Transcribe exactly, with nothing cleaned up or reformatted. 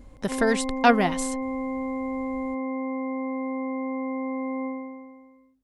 The first arrest.